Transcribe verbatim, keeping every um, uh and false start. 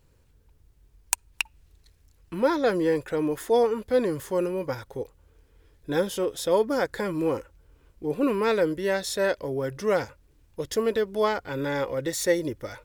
Mallam yɛ nkramofo mpanimfo no mu baako. Nanso sɛ woba aka mu a, wohunu Mallam bia sɛ ɔwɔ aduru a ɔtumi de boa anaa ɔde sɛe nipa.